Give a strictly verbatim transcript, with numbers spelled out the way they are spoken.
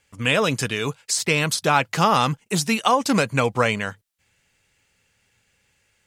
Mailing to do, Stamps dot com is the ultimate no-brainer.